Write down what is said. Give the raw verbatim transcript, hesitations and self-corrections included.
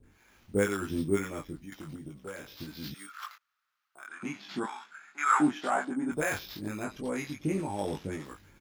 Better isn't good enough if you could be the best. This is youth. And he strove. He would always strive to be the best, and that's why he became a Hall of Famer.